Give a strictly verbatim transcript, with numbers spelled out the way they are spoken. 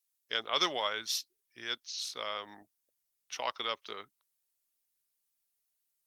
And otherwise, it's um, chalk it up to